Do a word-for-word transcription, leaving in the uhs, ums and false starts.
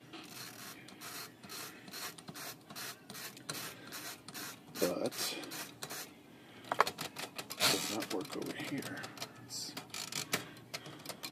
But it does not work over here. It's